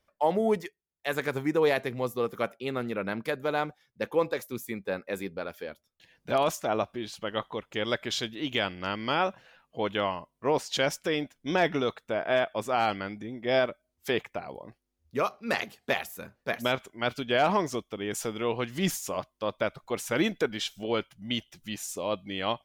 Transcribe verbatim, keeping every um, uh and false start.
Amúgy ezeket a videójáték mozdulatokat én annyira nem kedvelem, de kontextus szinten ez itt belefért. De azt állapíts meg akkor kérlek, és egy igen nemmel, hogy a Ross Chastain-t meglökte-e az Allmendinger féktávon. Ja, meg, persze, persze. Mert, mert ugye elhangzott a részedről, hogy visszaadta, tehát akkor szerinted is volt mit visszaadnia